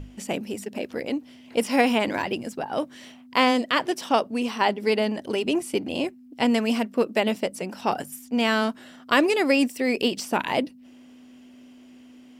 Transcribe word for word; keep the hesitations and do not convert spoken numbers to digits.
the same piece of paper in. It's her handwriting as well. And at the top, we had written leaving Sydney, and then we had put benefits and costs. Now, I'm going to read through each side.